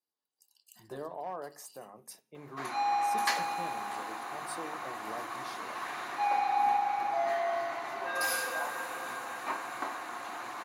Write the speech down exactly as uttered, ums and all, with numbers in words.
There are extant in Greek six components of the Council of Laodicea.